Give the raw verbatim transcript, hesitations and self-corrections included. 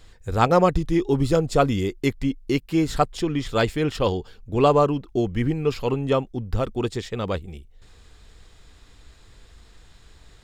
রাঙামাটিতে অভিযান চালিয়ে একটি একে সাতচল্লিশ রাইফেলসহ গোলাবারুদ ও বিভিন্ন সরঞ্জাম উদ্ধার করেছে সেনাবাহিনী